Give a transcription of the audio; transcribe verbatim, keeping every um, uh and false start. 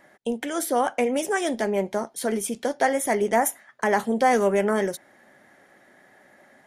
Incluso el mismo ayuntamiento solicitó tales salidas a la Junta de Gobierno del hospital.